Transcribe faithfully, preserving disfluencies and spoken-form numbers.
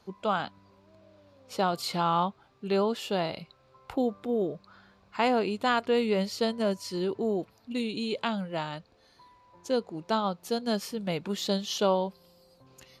不断，小桥、流水、瀑布，还有一大堆原生的植物，绿意盎然，这古道真的是美不胜收。